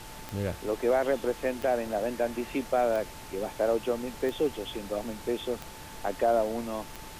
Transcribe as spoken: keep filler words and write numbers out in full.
Mirá. Lo que va a representar en la venta anticipada, que va a estar a ocho mil pesos, ochocientos mil pesos a cada uno